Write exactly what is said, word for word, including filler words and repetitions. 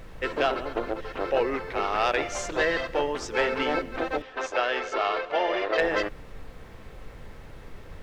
Da Polkaris lepo zveni, zdaj za